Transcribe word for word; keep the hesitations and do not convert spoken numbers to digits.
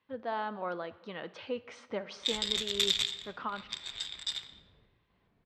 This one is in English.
to them or like, you know, takes their sanity, their confidence.